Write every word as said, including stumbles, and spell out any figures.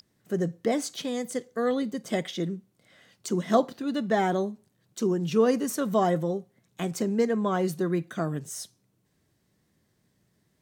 for the best chance at early detection, to help through the battle, to enjoy the survival, and to minimize the recurrence.